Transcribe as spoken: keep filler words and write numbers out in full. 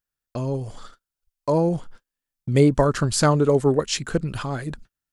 Oh, oh, May Bartram sounded over what she couldn't hide.